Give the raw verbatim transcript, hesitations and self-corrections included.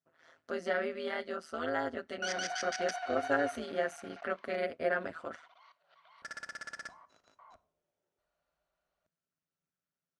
Pues ya vivía yo sola, yo tenía mis propias cosas y así creo que era mejor.